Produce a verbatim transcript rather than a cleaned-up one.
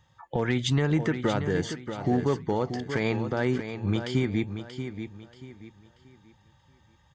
Originally the brothers, who were both trained by Mickey Whip.